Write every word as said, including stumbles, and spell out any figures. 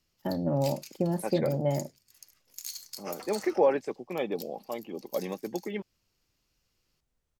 あの来ますけどね。はい、でも結構あれですよ、国内でもさんキロとかありますね。僕今